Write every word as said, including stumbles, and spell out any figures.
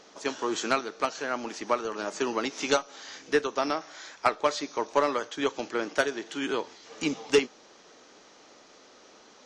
provisional del Plan General Municipal de Ordenación Urbanística de Totana, al cual se incorporan los estudios complementarios de estudios de